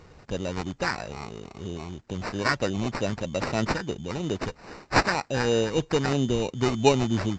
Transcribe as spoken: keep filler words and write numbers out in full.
per la verità, eh, considerata all'inizio anche abbastanza debole, invece sta eh, ottenendo dei buoni risultati.